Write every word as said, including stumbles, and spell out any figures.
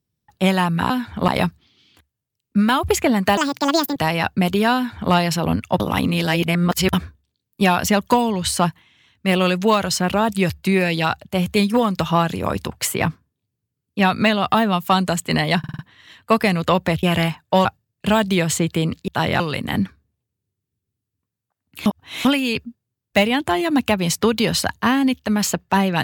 elämää laaja. Mä opiskelen tällä hetkellä viestintää ja mediaa Laajasalon onlineilla idemmatsilla. Ja siellä koulussa meillä oli vuorossa radiotyö ja tehtiin juontoharjoituksia. Ja meillä on aivan fantastinen ja kokenut opettaja olla Radio Cityn itäjällinen. Oli perjantai ja mä kävin studiossa äänittämässä päivän